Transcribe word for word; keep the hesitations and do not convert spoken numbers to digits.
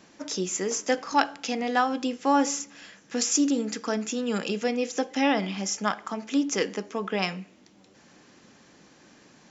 cases the court can allow divorce proceeding to continue even if the parent has not completed the programme